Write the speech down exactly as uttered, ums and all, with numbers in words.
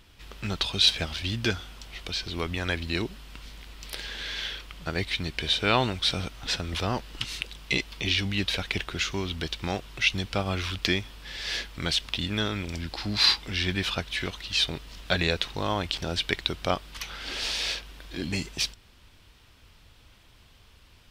notre sphère vide, je sais pas si ça se voit bien la vidéo, avec une épaisseur, donc ça, ça me va. Et, et j'ai oublié de faire quelque chose bêtement, je n'ai pas rajouté ma spline, donc du coup j'ai des fractures qui sont aléatoires et qui ne respectent pas les